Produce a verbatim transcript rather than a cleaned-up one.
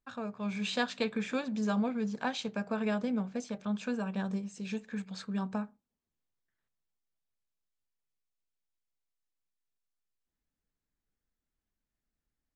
Heu, quand je cherche quelque chose, bizarrement, je me dis: «Ah, je sais pas quoi regarder», mais en fait, il y a plein de choses à regarder. C'est juste que je m'en souviens pas.